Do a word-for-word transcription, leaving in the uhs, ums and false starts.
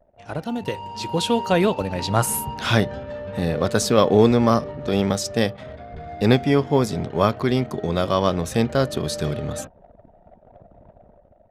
改めて自己紹介をお願いします。はい、えー私は大沼と言いまして、エヌピーオー 法人のワークリンク女川のセンター長をしております。